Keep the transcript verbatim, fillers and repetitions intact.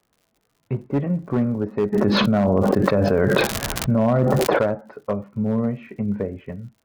It didn't bring with it the smell of the desert, nor the threat of Moorish invasion.